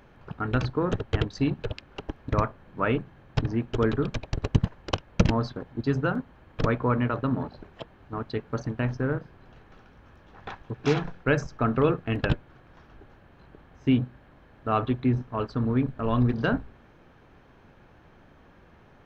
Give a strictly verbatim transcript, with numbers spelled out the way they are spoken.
underscore mc dot y is equal to mouse y, which is the y coordinate of the mouse. Now check for syntax errors. Okay, press Control Enter. See, the object is also moving along with the